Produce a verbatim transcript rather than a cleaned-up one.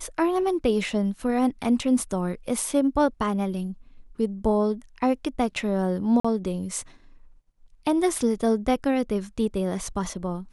Ornamentation for an entrance door is simple paneling with bold architectural moldings and as little decorative detail as possible.